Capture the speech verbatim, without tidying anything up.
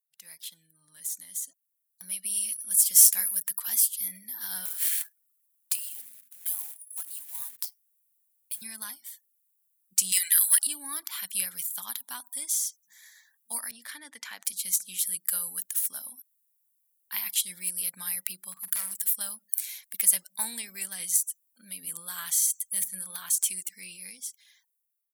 directionlessness. Maybe let's just start with the question of, do you know what you want in your life? Do you know what you want? Have you ever thought about this? Or are you kind of the type to just usually go with the flow? I actually really admire people who go with the flow, because I've only realized maybe last within the last two, three years